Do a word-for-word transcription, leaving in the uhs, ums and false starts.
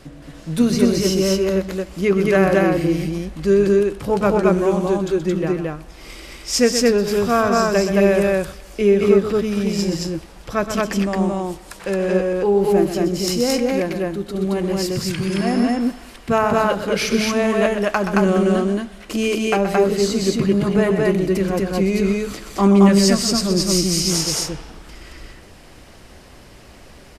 douzième siècle, Yehuda Lévi, de, probablement de Dela. Cette, cette phrase d'ailleurs est reprise pratiquement euh, au vingtième siècle, tout au moins l'esprit lui-même, par Shmuel Agnon, qui avait reçu le prix Nobel de littérature en mille neuf cent soixante-six.